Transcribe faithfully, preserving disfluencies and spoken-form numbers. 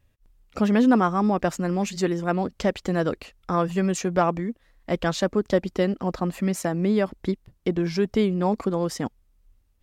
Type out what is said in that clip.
Quand j'imagine un marin, moi personnellement, je visualise vraiment Capitaine Haddock, un vieux monsieur barbu, avec un chapeau de capitaine en train de fumer sa meilleure pipe et de jeter une ancre dans l'océan.